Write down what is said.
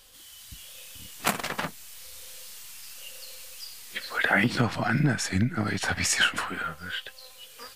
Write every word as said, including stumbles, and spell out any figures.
Ich wollte eigentlich noch woanders hin, aber jetzt habe ich sie schon früher erwischt.